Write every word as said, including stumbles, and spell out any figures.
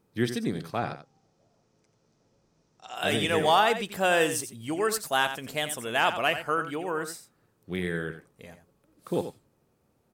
Yours didn't even clap. Uh, you know why? Because yours clapped and canceled it out, but I heard yours. Weird. Yeah. Cool.